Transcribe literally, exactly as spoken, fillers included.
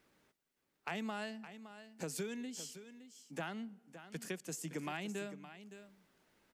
Einmal, Einmal persönlich, persönlich, dann, dann betrifft es die Gemeinde, die Gemeinde